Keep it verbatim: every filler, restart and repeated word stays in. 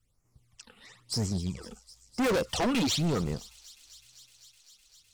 自信心有没有？第二个，同理心有没有？